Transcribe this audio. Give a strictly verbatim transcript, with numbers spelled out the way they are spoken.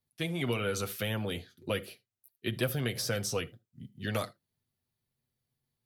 thinking about it as a family, like it definitely makes sense. Like you're not